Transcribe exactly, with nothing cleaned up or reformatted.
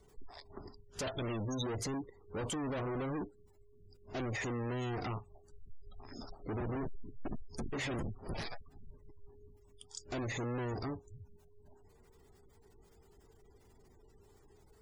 تقليدية وتوضع له الحناء الحناء